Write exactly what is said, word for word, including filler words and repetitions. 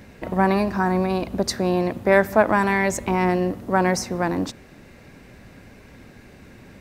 Running economy between barefoot runners and runners who run in